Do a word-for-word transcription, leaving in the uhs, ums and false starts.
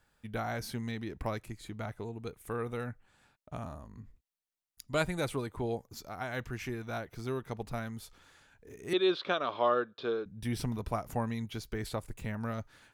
you die, I assume maybe it probably kicks you back a little bit further. Um, but I think that's really cool. I, I appreciated that because there were a couple times. It is kind of hard to do some of the platforming just based off the camera.